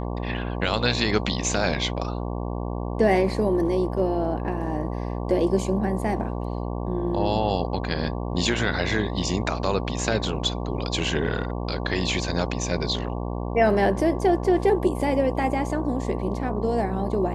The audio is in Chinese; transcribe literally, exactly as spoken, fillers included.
然后那是一个比赛是吧？对，是我们的一个呃，对，一个循环赛吧。嗯，哦，OK，你就是还是已经达到了比赛这种程度了，就是呃可以去参加比赛的这种。没有没有，就就就这比赛就是大家相同水平差不多的，然后就玩。